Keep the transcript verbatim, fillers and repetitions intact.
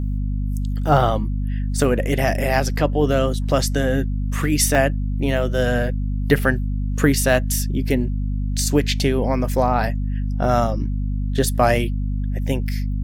Um, so it it, ha- it has a couple of those, plus the preset, you know, the different presets you can switch to on the fly, um, just by, I think,